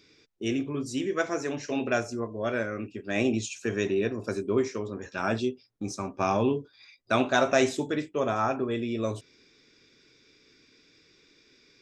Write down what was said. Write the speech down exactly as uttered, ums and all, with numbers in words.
Ele, inclusive, vai fazer um show no Brasil agora, ano que vem, início de fevereiro. Vou fazer dois shows, na verdade, em São Paulo. Então, o cara tá aí super estourado. Ele lançou